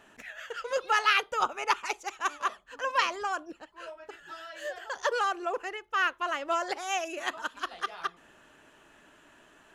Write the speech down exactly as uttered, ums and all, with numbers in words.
มึงมาลานตัวไม่ได้ใช่ไหมแล้วแหวนหล่นกูลงไปที่เคยหล่นลงไปในปากปลาไหลบอลเล่